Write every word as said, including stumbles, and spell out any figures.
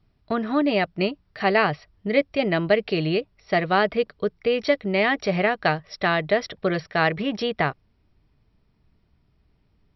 उन्होंने अपने 'खलास' नृत्य नंबर के लिए सर्वाधिक उत्तेजक नया चेहरा का स्टारडस्ट पुरस्कार भी जीता।